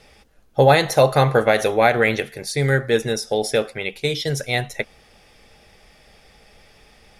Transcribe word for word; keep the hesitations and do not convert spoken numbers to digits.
Hawaiian Telcom provides a wide range of consumer, business, wholesale communications and technology.